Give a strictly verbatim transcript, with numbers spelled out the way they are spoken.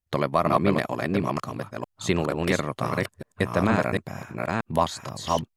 Ole varma, minne olen niin matkamme. Sinulle kerrotaan, että määränpäänä vastaus